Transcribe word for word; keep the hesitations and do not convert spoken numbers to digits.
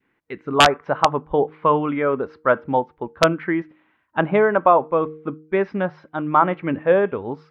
it's like to have a portfolio that spreads multiple countries, and hearing about both the business and management hurdles